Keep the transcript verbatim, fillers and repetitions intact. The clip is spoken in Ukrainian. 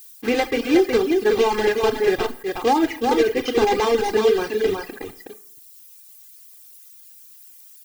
Біля під'їзду, де була моя квартира, лавочку періодично ламали своїми мешканці.